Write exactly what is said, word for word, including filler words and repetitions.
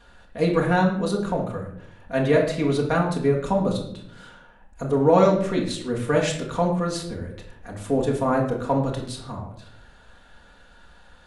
Abraham was a conqueror, and yet he was about to be a combatant, and the royal priest refreshed the conqueror's spirit and fortified the combatant's heart.